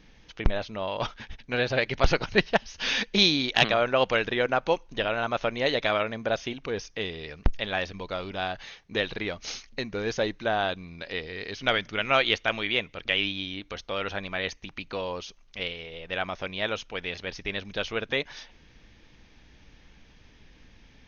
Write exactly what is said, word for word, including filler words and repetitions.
Las primeras no, no se sabe qué pasó con ellas. Y acabaron mm. luego por el río Napo, llegaron a la Amazonía y acabaron en Brasil, pues eh, en la desembocadura del río. Entonces ahí plan, eh, es una aventura, ¿no? Y está muy bien, porque ahí pues todos los animales típicos eh, de la Amazonía los puedes ver si tienes mucha suerte.